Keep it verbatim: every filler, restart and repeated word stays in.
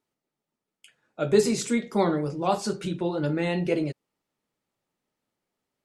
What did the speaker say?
A busy street corner with lots of people and a man getting a